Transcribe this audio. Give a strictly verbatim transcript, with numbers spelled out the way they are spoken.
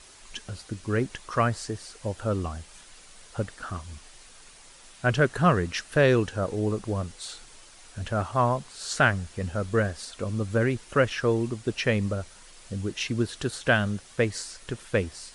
as the great crisis of her life had come, and her courage failed her all at once, and her heart sank in her breast on the very threshold of the chamber in which she was to stand face to face